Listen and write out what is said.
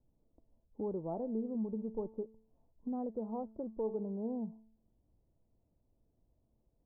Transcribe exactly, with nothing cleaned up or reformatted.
ஒரு வாரம் லீவு முடிஞ்சு போச்சு. நாளைக்கு ஹாஸ்டல் போகணுமே.